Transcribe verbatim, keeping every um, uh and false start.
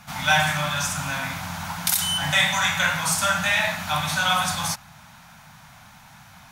ఇలాంటి రోజు వస్తుందని. అంటే ఇప్పుడు ఇక్కడికి వస్తుంటే కమిషనర్ ఆఫీస్కి వస్తుంది